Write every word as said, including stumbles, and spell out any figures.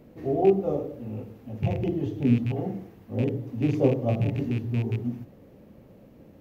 all the uh, packages to install, right? These are uh, packages to